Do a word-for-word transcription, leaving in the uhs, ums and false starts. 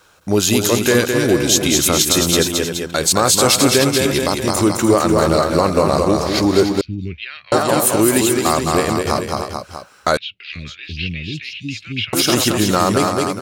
Musik und der Modestil fasziniert. Als Masterstudent die Debattenkultur an meiner Londoner Hochschule und fröhliche Abende im Pub. Als journalistische Dynamik